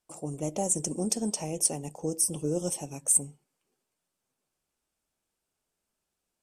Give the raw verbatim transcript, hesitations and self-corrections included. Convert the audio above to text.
Kronblätter sind im unteren Teil zu einer kurzen Röhre verwachsen.